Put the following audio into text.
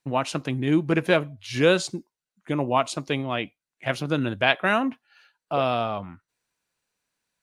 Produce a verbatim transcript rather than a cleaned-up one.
watch something new. But if I'm just going to watch something like have something in the background, um,